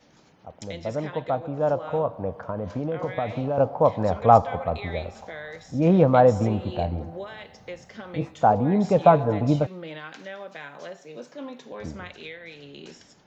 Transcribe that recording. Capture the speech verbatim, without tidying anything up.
अपने बदन को पाकीज़ा रखो, अपने खाने पीने को पाकीज़ा रखो, अपने अखलाक को पाकीज़ा रखो। यही हमारे दीन की तालीम। इस तालीम के साथ ज़िंदगी